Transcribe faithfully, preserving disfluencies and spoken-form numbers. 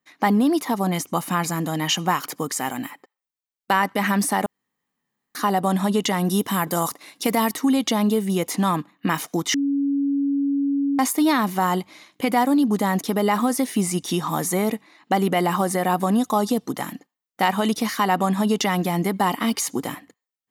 و نمیتوانست با فرزندانش وقت بگذراند. بعد به همسر خلبانهای جنگی پرداخت که در طول جنگ ویتنام مفقود شد. دسته اول پدرانی بودند که به لحاظ فیزیکی حاضر ولی به لحاظ روانی غایب بودند، در حالی که خلبانهای جنگنده برعکس بودند.